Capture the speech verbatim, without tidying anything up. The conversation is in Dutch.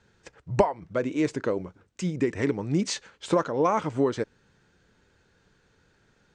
Bam, bij die eerste komen. T deed helemaal niets. Strakke lage voorzet.